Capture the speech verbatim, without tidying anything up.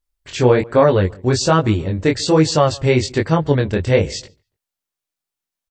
choy, garlic, wasabi and thick soy sauce paste to complement the taste.